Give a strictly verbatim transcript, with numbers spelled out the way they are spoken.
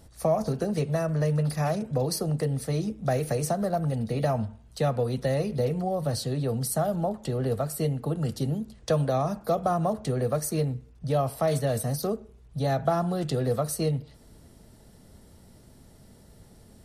Phó Thủ tướng Việt Nam Lê Minh Khái bổ sung kinh phí bảy phẩy sáu mươi lăm nghìn tỷ đồng cho Bộ Y tế để mua và sử dụng sáu mươi mốt triệu liều vaccine covid mười chín, trong đó có ba mươi mốt triệu liều vaccine do Pfizer sản xuất và ba mươi triệu liều vaccine